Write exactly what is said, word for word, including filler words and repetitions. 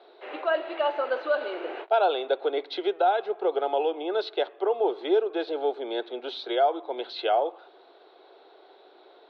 e qualificação da sua renda. Para além da conectividade, o programa Lominas quer promover o desenvolvimento industrial e comercial,